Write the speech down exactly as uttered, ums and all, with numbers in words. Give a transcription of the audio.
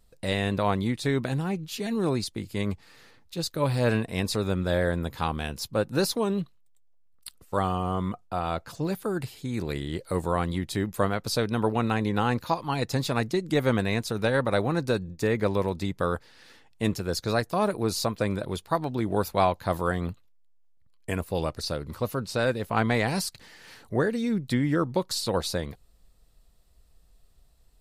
and on YouTube, and I, generally speaking, just go ahead and answer them there in the comments. But this one from uh, Clifford Healy over on YouTube from episode number one ninety-nine caught my attention. I did give him an answer there, but I wanted to dig a little deeper into this because I thought it was something that was probably worthwhile covering in a full episode. And Clifford said, if I may ask, where do you do your book sourcing?